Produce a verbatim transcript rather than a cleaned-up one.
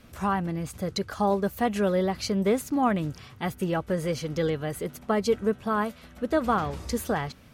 Prime Minister to call the federal election this morning as the opposition delivers its budget reply with a vow to slash